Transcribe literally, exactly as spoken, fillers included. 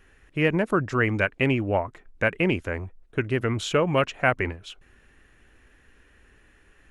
He had never dreamed that any walk, that anything, could give him so much happiness.